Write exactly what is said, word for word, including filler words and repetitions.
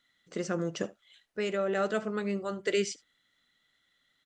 estresa mucho. Pero la otra forma que encontré es